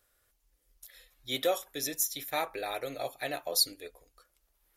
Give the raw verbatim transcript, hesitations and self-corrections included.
Jedoch besitzt die Farbladung auch eine Außenwirkung.